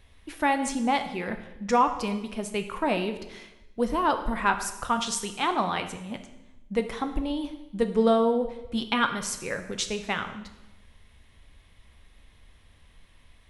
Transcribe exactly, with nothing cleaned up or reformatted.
Friends he met here dropped in because they craved, without perhaps consciously analyzing it, the company, the glow, the atmosphere which they found.